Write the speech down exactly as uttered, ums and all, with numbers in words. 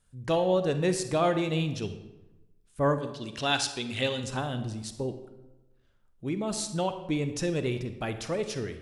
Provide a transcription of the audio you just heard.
God and this guardian angel, fervently clasping Helen's hand as he spoke, we must not be intimidated by treachery.